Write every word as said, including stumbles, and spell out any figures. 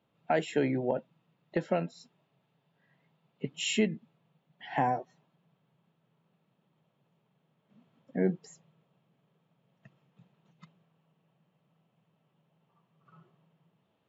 I show you what difference it should have. Oops.